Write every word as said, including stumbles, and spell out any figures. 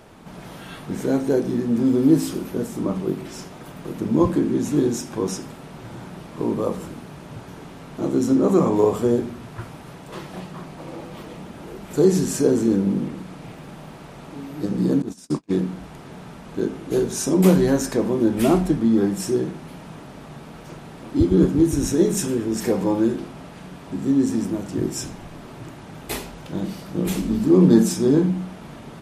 Without that, you didn't do the mitzvah. That's the machlokes. But the mokiv is this posuk. Now there's another halacha. Taisus says in in the end of Sukkot that if somebody has kavanah not to be yotzeh, even if mitzvah ain't tzarich is kavanah, the din is he's not yotzeh. Right? Now, if you do a mitzvah,